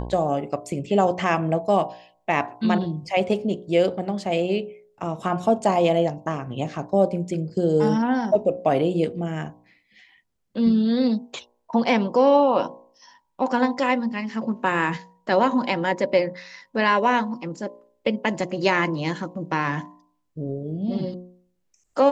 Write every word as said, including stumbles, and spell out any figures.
จ่ออยู่กับสิ่งที่เราทำแล้วก็แบบอืมันมใช้เทคนิคเยอะมันต้องใช้เอ่อความเข้าใจอะไรต่างๆอย่างเงี้ยค่ะก็จริงๆคืออ่ก็ปลา ดปล่อยได้เยอะมากอืมของแอมก็ออกกำลังกายเหมือนกันค่ะคุณปาแต่ว่าของแอมอาจจะเป็นเวลาว่างของแอมจะเป็นปั่นจักรยานอย่างเงี้ยค่ะคุณปาโอ้อืมก็